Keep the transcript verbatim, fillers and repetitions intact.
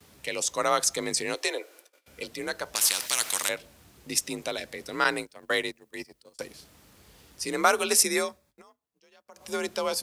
que los quarterbacks que mencioné no tienen. Él tiene una capacidad para correr distinta a la de Peyton Manning, Tom Brady, Drew Brees y todos ellos. Sin embargo, él decidió, no, yo ya a partir de ahorita voy a